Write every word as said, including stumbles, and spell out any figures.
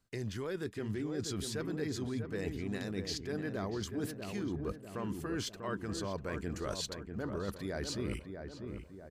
Enjoy the convenience of seven days a week banking and extended hours with Cube from First Arkansas Bank and Trust. Member F D I C.